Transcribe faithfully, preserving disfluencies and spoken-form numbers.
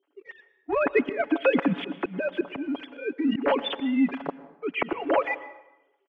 I think you have to say consistent messages. You want speed, but you don't want it.